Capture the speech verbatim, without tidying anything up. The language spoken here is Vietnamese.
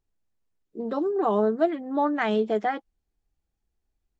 Đúng rồi, với lại môn này thì ta